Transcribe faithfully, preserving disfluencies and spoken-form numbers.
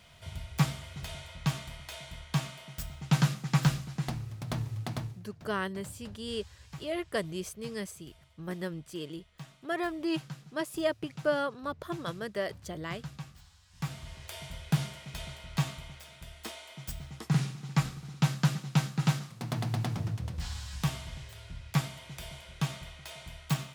ꯗꯨꯀꯥꯟ ꯑꯁꯤꯒꯤ air conditioning ꯑꯁꯤ ꯃꯅꯝ ꯆꯦꯜꯂꯤ ꯃꯔꯝꯗꯤ ꯃꯁꯤ ꯑꯄꯤꯛꯄ ꯃꯐꯝ ꯑꯃꯗ ꯆꯂꯥꯏ꯫